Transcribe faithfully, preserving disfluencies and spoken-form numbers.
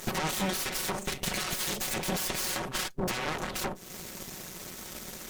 Dans une section épigraphique, c'est une section de l'ordre.